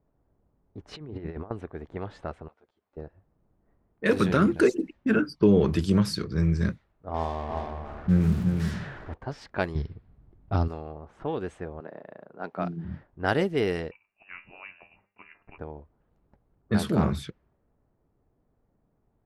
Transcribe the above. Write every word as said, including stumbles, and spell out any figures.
いちミリで満足できました、その時って。やっぱ段階的に減らすとできますよ、全然。あうんうん。あ、確かに、あの、そうですよね。なんか、うん。慣れで、と、え、なんか、そうなんですよ。